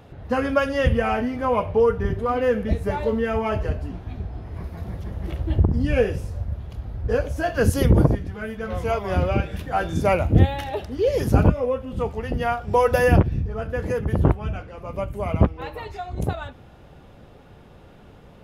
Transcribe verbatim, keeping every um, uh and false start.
Tabimanye byalinga wa bode twale embize komya wajati. Yes. Eh, sente simple ziti balida msabu ya adisala. Yes, I know what to kulinya boda ya ebadde ke embize mwana gaba batwala. Ate jo unisaba